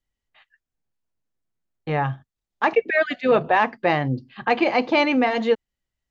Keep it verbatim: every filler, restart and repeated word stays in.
Yeah. I could barely do a back bend. I can I can't imagine